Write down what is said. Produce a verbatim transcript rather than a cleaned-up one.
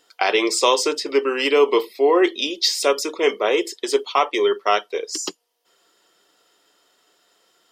Adding salsa to the burrito before each subsequent bite is a popular practice.